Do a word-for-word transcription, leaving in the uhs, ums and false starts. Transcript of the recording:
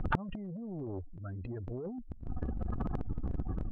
How do you do, my dear boy?